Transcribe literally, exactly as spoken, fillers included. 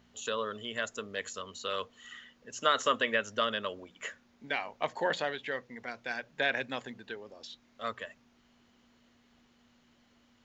chiller, and he has to mix them. So it's not something that's done in a week. No, of course I was joking about that. That had nothing to do with us. Okay.